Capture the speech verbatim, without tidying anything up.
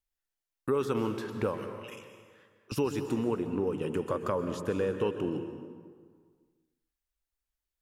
Rosamund Darnley, suosittu muodin luoja, joka kaunistelee totuutta.